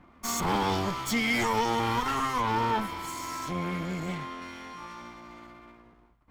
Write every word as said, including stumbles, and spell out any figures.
Salty